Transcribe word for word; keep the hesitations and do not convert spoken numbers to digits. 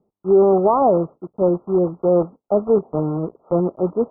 You are wise because you observe everything from a distance.